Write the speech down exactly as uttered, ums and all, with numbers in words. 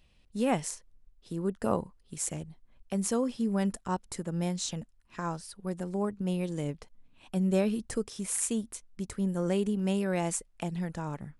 Yes, he would go, he said. And so he went up to the mansion house where the Lord Mayor lived, and there he took his seat between the Lady Mayoress and her daughter.